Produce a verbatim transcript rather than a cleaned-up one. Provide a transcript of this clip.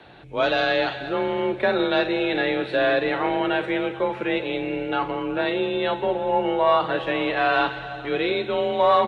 ولا يحزنك الذين يسارعون في الكفر إنهم لن يضروا الله شيئا يريد الله